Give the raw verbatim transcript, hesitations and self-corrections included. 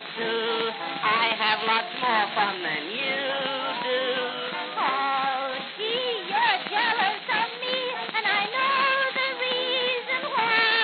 do. I have lots more fun than you do. Oh, gee, you're jealous of me, and I know the reason why.